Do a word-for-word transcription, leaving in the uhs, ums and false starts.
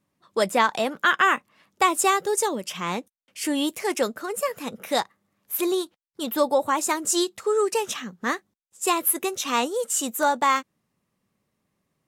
我叫 M 二二， 大家都叫我蝉，属于特种空降坦克。司令，你坐过滑翔机突入战场吗？下次跟蝉一起坐吧。